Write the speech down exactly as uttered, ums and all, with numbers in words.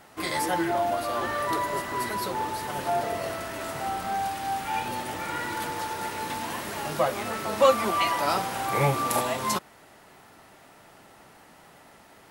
계산을 넘어서 산속으로 사라진다고 해요. 우박이. 우박이 오겠다. 어.